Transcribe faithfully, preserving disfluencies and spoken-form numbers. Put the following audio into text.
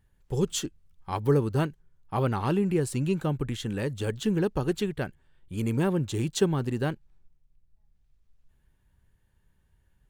போச்சு, அவ்வளவு தான்! அவன் ஆல் இண்டியா சிங்கிங் காம்பெடிஷன்ல ஜட்ஜுங்கள பகச்சுக்கிட்டான், இனிமே அவன் ஜெயிச்ச மாதிரி தான்.